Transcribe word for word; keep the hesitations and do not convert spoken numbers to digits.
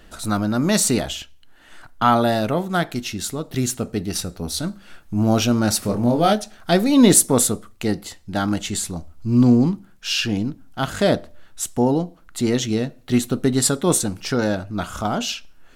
to znamená Mesiáš. Ale rovnaké číslo tristopäťdesiatosem môžeme sformulovať aj v iný spôsob, keď dáme číslo Nun, Shin a Het. Spolu tiež je tristopäťdesiatosem, čo je Nachaš,